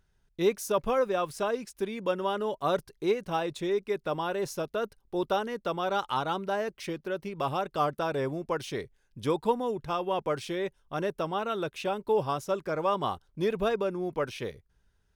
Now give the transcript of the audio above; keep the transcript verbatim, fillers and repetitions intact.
એક સફળ વ્યાવસાયિક સ્ત્રી બનવાનો અર્થ એ થાય છે કે તમારે સતત પોતાને તમારા આરામદાયક ક્ષેત્રથી બહાર કાઢતા રહેવું પડશે, જોખમો ઉઠાવવા પડશે અને તમારા લક્ષ્યાંકો હાંસલ કરવામાં નિર્ભય બનવું પડશે.